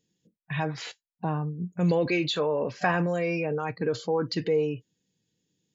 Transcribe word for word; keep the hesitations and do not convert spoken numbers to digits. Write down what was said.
have um, a mortgage or family, and I could afford to be